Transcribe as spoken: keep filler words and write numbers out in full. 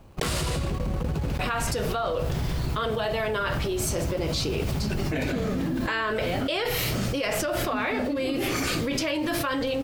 has to vote on whether or not peace has been achieved. Um, if, yeah, so far we've retained the funding